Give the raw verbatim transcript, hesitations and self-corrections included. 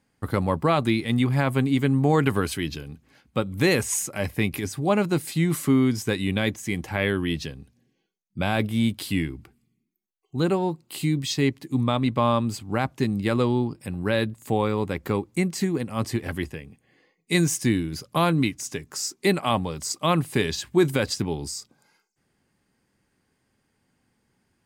Africa more broadly, and you have an even more diverse region. But this, I think, is one of the few foods that unites the entire region. Maggi Cube. Little cube-shaped umami bombs wrapped in yellow and red foil that go into and onto everything. In stews, on meat sticks, in omelets, on fish, with vegetables.